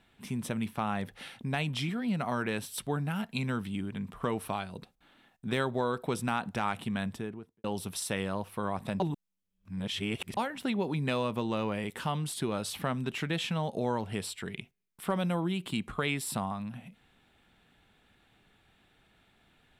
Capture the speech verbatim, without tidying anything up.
nineteen seventy-five, Nigerian artists were not interviewed and profiled. Their work was not documented with bills of sale for authentic. Largely what we know of Aloe comes to us from the traditional oral history, from a Noriki praise song.